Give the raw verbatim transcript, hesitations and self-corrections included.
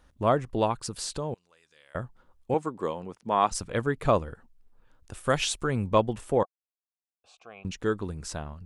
Large blocks of stone lay there, overgrown with moss of every color. The fresh spring bubbled forth with a strange gurgling sound.